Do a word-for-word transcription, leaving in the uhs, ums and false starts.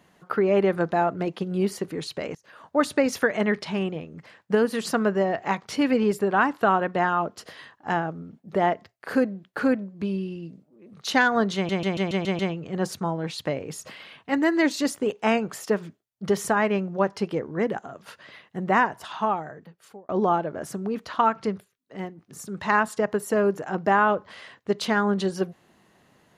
creative about making use of your space, or space for entertaining. Those are some of the activities that I thought about um, that could could be challenging in a smaller space. And then there's just the angst of deciding what to get rid of. And that's hard for a lot of us. And we've talked in, in some past episodes about the challenges of